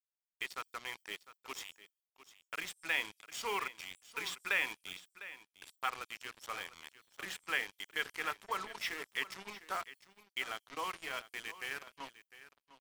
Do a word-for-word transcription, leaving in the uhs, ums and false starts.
esattamente così, così. Risplendi, sorgi, risplendi, parla di Gerusalemme, risplendi perché la tua luce è giunta e la gloria dell'Eterno